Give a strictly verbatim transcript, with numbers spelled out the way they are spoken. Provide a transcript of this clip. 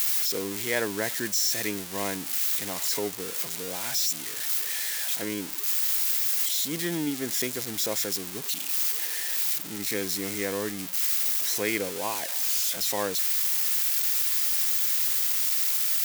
So he had a record-setting run in October of last year. I mean, he didn't even think of himself as a rookie because, you know, he had already played a lot as far as